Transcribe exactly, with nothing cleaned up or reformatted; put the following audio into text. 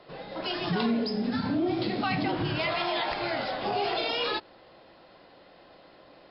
Okay, so your car, Chucky. You have any last words?